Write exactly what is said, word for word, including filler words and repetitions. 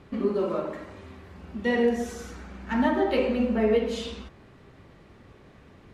do the work. There is another technique by which